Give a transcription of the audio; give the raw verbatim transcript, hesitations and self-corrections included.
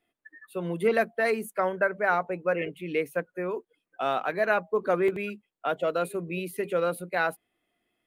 सो so, मुझे लगता है इस काउंटर पे आप एक बार एंट्री ले सकते हो। uh, अगर आपको कभी भी चौदह सौ बीस से चौदह सौ के आस